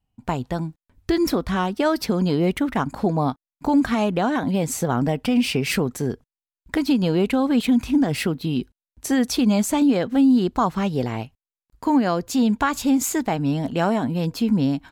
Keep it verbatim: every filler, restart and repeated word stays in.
拜登敦促他要求纽约州长库莫公开疗养院死亡的真实数字。根据纽约州卫生厅的数据，自去年三月瘟疫爆发以来，共有近八千四百名疗养院居民